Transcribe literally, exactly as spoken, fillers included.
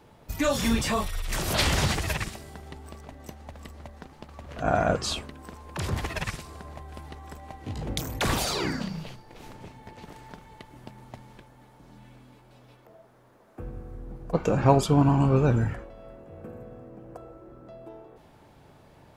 That's... What the hell's going on over there?